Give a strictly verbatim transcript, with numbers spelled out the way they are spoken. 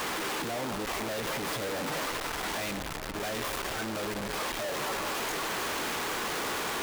Love with life eternal and life unloving hell.